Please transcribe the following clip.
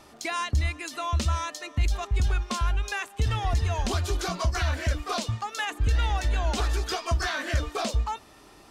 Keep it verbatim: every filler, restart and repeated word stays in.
Got niggas online, think they fucking with mine. I'm asking all y'all, what you come around here for? I'm asking all y'all, what you come around here for? I'm